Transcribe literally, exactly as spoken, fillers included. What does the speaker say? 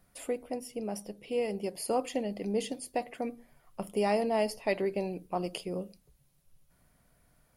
Frequency must appear in the absorption and emission spectrum of the ionized hydrogen molecule.